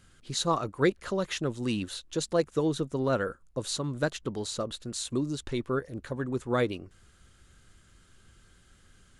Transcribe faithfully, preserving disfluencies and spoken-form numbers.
He saw a great collection of leaves, just like those of the letter, of some vegetable substance smooth as paper and covered with writing.